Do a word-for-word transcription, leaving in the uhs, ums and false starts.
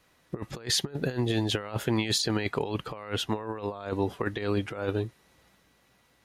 Replacement engines are often used to make old cars more reliable for daily driving.